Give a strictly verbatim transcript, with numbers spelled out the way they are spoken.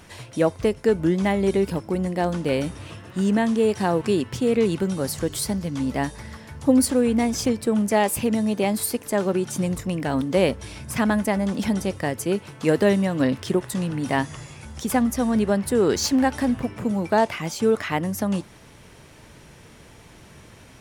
역대급 물난리를 겪고 있는 가운데 이만 개의 가옥이 피해를 입은 것으로 추산됩니다. 홍수로 인한 실종자 세 명에 대한 수색 작업이 진행 중인 가운데 사망자는 현재까지 여덟 명을 기록 중입니다. 기상청은 이번 주 심각한 폭풍우가 다시 올 가능성이 있다.